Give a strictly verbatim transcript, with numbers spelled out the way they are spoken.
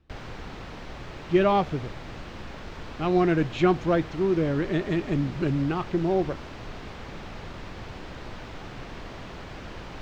Get off of it. I wanted to jump right through there and, and, and, and knock him over.